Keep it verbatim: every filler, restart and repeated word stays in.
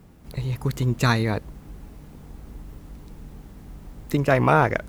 ไอ้เหี้ยกูจริงใจอ่ะจริงใจมากอ่ะ